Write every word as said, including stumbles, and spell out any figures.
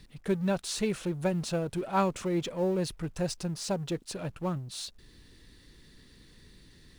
he could not safely venture to outrage all his Protestant subjects at once.